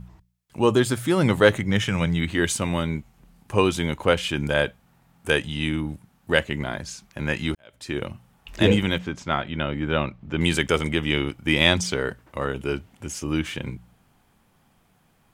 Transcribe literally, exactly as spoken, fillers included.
Well, there's a feeling of recognition when you hear someone posing a question that that you recognize and that you have too. And yeah. even if it's not, you know, you don't, the music doesn't give you the answer or the, the solution,